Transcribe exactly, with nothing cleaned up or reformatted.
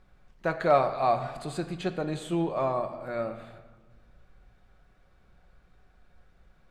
Tak a, a co se týče tenisu, a, a